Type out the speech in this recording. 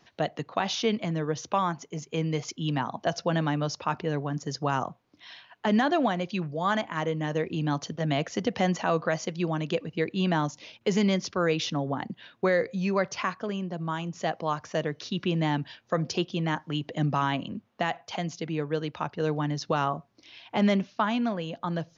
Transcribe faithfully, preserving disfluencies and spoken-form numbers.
but the question and the response is in this email. That's one of my most popular ones as well. Another one, if you want to add another email to the mix, it depends how aggressive you want to get with your emails, is an inspirational one where you are tackling the mindset blocks that are keeping them from taking that leap and buying. That tends to be a really popular one as well. And then finally, on the